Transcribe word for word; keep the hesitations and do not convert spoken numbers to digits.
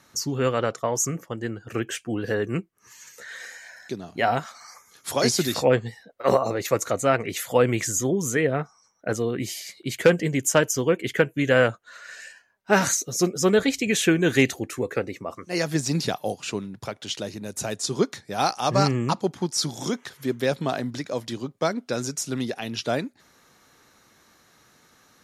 Zuhörer da draußen von den Rückspulhelden. Genau. Ja. Freust du dich? Freu mich, oh, aber ich wollte es gerade sagen, ich freue mich so sehr. Also ich, ich könnte in die Zeit zurück, ich könnte wieder, ach, so, so eine richtige schöne Retro-Tour könnte ich machen. Naja, wir sind ja auch schon praktisch gleich in der Zeit zurück, ja, aber mhm. apropos zurück, wir werfen mal einen Blick auf die Rückbank, da sitzt nämlich Einstein.